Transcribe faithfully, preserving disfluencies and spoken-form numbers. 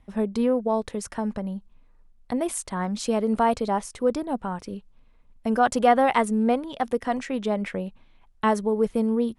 of her dear Walter's company, and this time she had invited us to a dinner party, and got together as many of the country gentry as were within reach